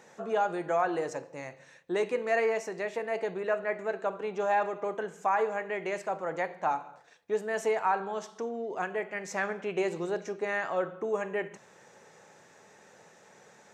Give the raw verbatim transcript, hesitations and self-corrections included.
भी आप विड्रॉल ले सकते हैं। लेकिन मेरा ये सजेशन है कि बिलव नेटवर्क कंपनी जो है वो टोटल फाइव हंड्रेड डेज का प्रोजेक्ट था, जिसमें से almost two hundred seventy days गुजर चुके हैं और टू हंड्रेड